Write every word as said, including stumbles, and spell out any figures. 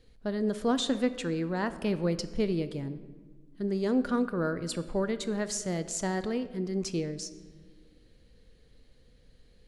But in the flush of victory, wrath gave way to pity again, and the young conqueror is reported to have said sadly and in tears,